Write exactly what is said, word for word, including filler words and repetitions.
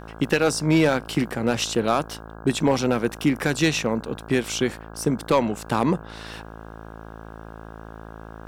I teraz mija kilkanaście lat, być może nawet kilkadziesiąt od pierwszych symptomów tam.